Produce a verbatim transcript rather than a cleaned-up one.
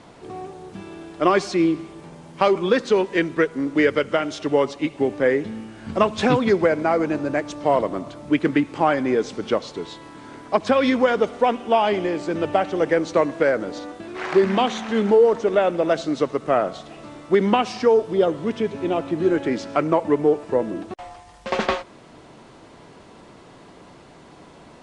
And I see how little in Britain we have advanced towards equal pay. And I'll tell you where now and in the next Parliament we can be pioneers for justice. I'll tell you where the front line is in the battle against unfairness. We must do more to learn the lessons of the past. We must show we are rooted in our communities and not remote from them.